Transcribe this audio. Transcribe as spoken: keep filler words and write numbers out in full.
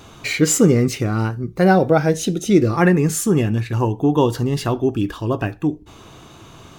十四年前啊，大家我不知道还记不记得二零零四年的时候 Google 曾经小股比投了百度。